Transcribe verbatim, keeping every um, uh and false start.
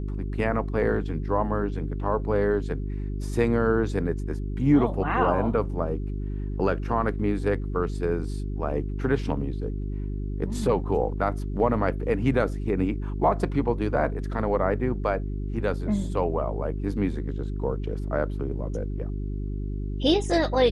piano players and drummers and guitar players and singers, and it's this beautiful oh, wow. blend of like electronic music versus like traditional music. It's mm. so cool. That's one of my, and he does, he, and he, lots of people do that. It's kind of what I do, but he does it mm. so well. Like his music is just gorgeous. I absolutely love it. Yeah. He's a, like